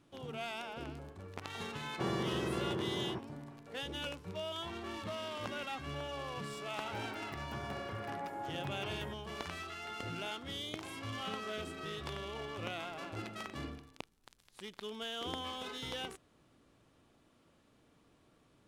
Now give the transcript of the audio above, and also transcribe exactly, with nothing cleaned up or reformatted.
Y sé bien que en el fondo de la fosa llevaremos la misma vestidura. Si tú me odias,